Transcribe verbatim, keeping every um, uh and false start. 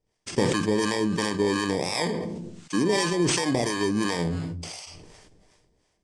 Especially because I know you're gonna go, you know, I, you're gonna go with somebody that, you know,